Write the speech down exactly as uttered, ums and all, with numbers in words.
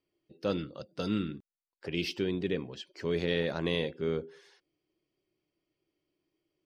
했던 어떤 그리스도인들의 모습, 교회 안에 그